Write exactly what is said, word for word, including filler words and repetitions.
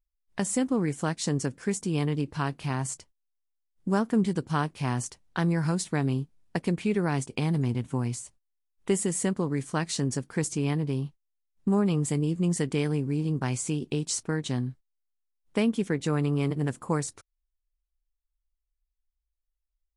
A Simple Reflections of Christianity podcast. Welcome to the podcast. I'm your host Remy, a computerized animated voice. This is Simple Reflections of Christianity. Mornings and evenings, a daily reading by C H Spurgeon. Thank you for joining in, and of course,